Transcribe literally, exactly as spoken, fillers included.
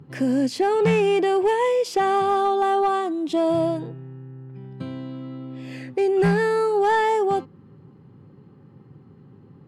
渴求你的微笑来完整，你能为我